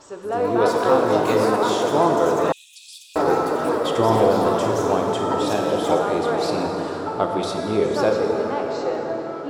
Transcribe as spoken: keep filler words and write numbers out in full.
He was getting stronger than, stronger than the two point two percent or so pace we've seen of recent years. That,